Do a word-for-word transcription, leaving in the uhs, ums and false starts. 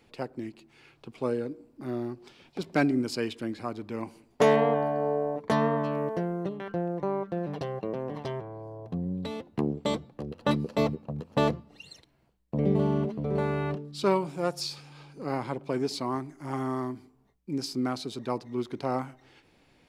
technique to play it. Uh, just bending the A strings, hard to do. So that's uh, how to play this song. Uh, and this is the Masters of Delta Blues guitar.